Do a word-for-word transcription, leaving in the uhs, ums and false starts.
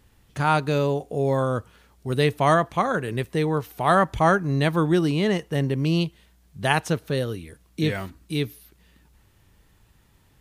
Chicago, or were they far apart? And if they were far apart and never really in it, then to me, that's a failure. If, yeah. If